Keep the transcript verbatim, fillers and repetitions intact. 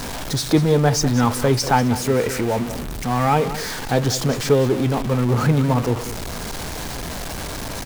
just give me a message and I'll FaceTime you through it if you want. Alright, uh, just to make sure that you're not going to ruin your model.